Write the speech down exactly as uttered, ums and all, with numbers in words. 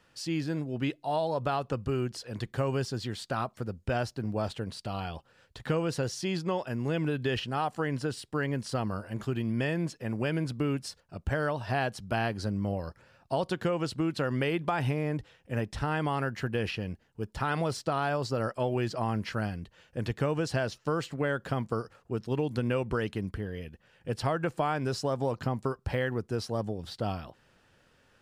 season will be all about the boots, and Tecovas is your stop for the best in Western style. Tecovas has seasonal and limited edition offerings this spring and summer, including men's and women's boots, apparel, hats, bags, and more. All Tecovas boots are made by hand in a time-honored tradition with timeless styles that are always on trend. And Tecovas has first wear comfort with little to no break-in period. It's hard to find this level of comfort paired with this level of style.